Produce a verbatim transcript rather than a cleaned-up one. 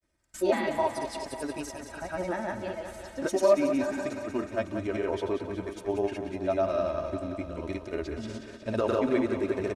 Fourth department of the Philippines and Thailand. That's what the preferred plan to hear also to visit exposure within the Filipino military. And the only way to take